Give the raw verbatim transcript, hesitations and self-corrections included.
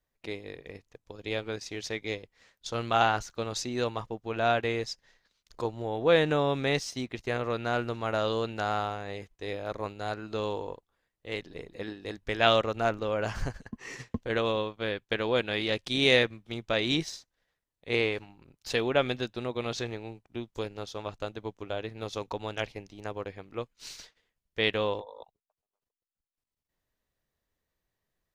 que este, podría decirse que son más conocidos, más populares, como, bueno, Messi, Cristiano Ronaldo, Maradona, este, a Ronaldo, el, el- el- el pelado Ronaldo, ¿verdad? Pero, pe- pero bueno, y aquí en mi país, eh, seguramente tú no conoces ningún club, pues no son bastante populares, no son como en Argentina, por ejemplo, pero